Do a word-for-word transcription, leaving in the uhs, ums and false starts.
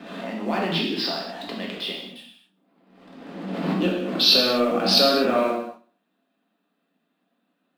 And why did you decide to make a change? Yep, so I started off